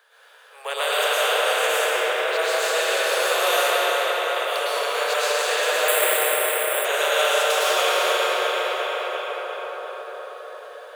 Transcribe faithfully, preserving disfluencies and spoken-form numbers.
मला